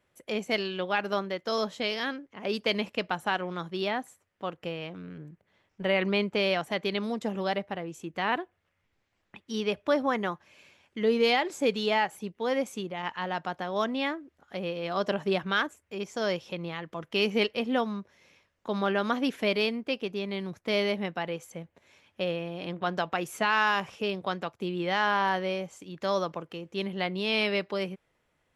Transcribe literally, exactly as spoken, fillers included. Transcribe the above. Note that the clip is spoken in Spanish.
Es el lugar donde todos llegan. Ahí tenés que pasar unos días porque mm, realmente, o sea, tiene muchos lugares para visitar. Y después, bueno, lo ideal sería, si puedes ir a, a la Patagonia eh, otros días más, eso es genial, porque es, el- es lo, m- como lo más diferente que tienen ustedes, me parece, eh, en cuanto a paisaje, en cuanto a actividades y todo, porque tienes la nieve, puedes